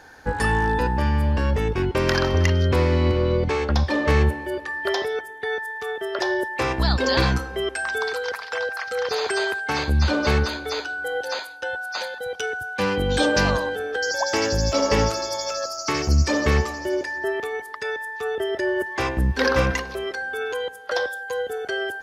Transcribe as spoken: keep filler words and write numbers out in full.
Well done.